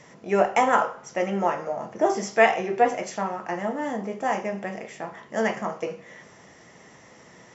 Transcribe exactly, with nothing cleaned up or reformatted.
you will end up spending more and more because you spread you press extra mah I never mind later I go and press extra you know that kind of thing